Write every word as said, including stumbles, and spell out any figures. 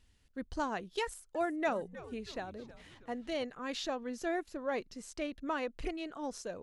"Reply, yes or no," he shouted, "and then I shall reserve the right to state my opinion also."